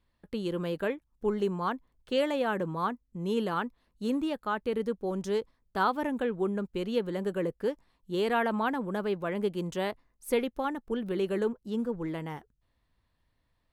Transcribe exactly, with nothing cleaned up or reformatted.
காட்டு எருமைகள், புள்ளிமான், கேளையாடு மான், நீலான், இந்திய காட்டெருது போன்று தாவரங்கள் உண்ணும் பெரிய விலங்குகளுக்கு ஏராளமான உணவை வழங்குகின்ற செழிப்பான புல்வெளிகளும் இங்கு உள்ளன.